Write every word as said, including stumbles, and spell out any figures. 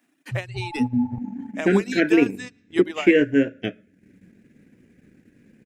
and eat it. And when he does it, you'll be like, cheer her up.